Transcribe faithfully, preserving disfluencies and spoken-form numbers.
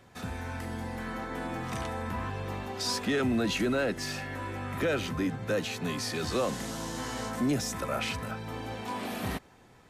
С кем начинать каждый дачный сезон не страшно.